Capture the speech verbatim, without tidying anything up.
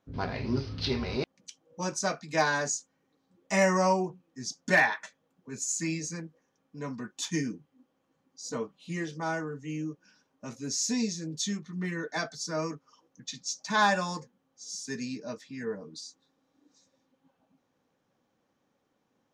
My name is Jimmy. What's up, you guys? Arrow is back with season number two. So here's my review of the season two premiere episode, which is titled City of Heroes.